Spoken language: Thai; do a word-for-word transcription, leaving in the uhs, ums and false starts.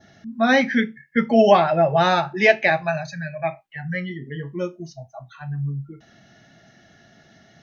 ไม่คือคือกูอ่ะแบบว่าเรียกแก๊ปมาแล้วใช่ไหมแล้วแบบแก๊ปแม่งอยู่ๆก็ยกเลิกกูสองสามคันนะมึงคือ